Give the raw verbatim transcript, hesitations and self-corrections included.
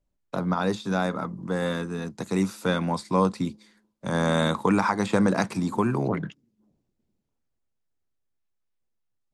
طب معلش، ده هيبقى بتكاليف مواصلاتي، آه كل حاجة شامل أكلي كله ولا؟